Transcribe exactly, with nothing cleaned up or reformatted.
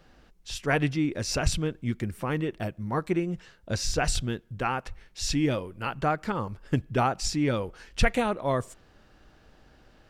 strategy assessment. You can find it at marketing assessment dot co, not .com, .co. Check out our